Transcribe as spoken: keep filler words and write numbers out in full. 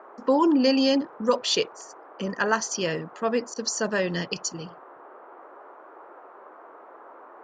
Born Lilian Ropshitz in Alassio, province of Savona, Italy.